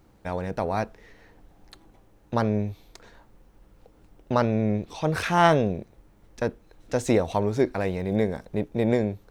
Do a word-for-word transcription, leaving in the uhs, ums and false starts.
นะวันนี้แต่ว่ามันมันค่อนข้างจะจะเสียความรู้สึกอะไรอย่างเงี้ยนิดนึงอ่ะนิดนิดนึง